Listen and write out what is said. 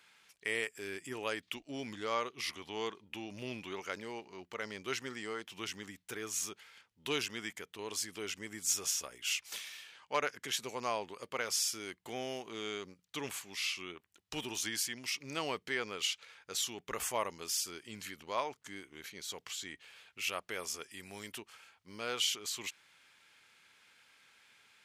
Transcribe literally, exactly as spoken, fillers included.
é eleito o melhor jogador do mundo. Ele ganhou o prémio em dois mil e oito, dois mil e treze, dois mil e catorze e dois mil e dezasseis. Ora, Cristiano Ronaldo aparece com eh, trunfos poderosíssimos, não apenas a sua performance individual, que, enfim, só por si já pesa e muito, mas surge